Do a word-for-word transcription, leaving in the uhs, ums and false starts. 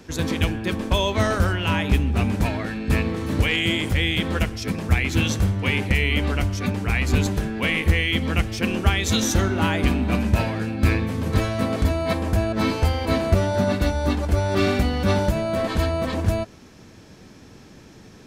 And she don't tip over early in the morning. Way hey, production rises. Way hey, production rises. Way hey, production rises early in the morning.